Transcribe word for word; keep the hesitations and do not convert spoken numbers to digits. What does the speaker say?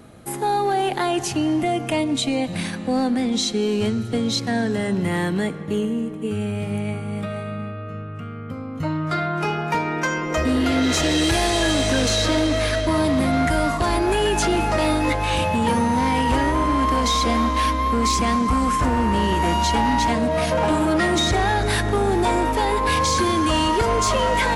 所谓爱情的感觉，我们是缘分少了那么一点。缘情有多深，我能够还你几分？用爱有多深，不想辜负你的真诚。不能舍，不能分，是你用情太